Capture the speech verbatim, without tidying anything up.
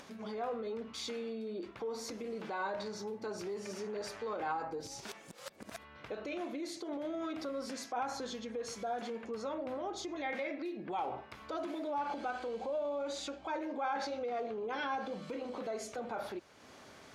realmente possibilidades muitas vezes inexploradas. Eu tenho visto muito nos espaços de diversidade e inclusão um monte de mulher negra igual. Todo mundo lá com o batom roxo, com a linguagem meio alinhado, o brinco da estampa africana.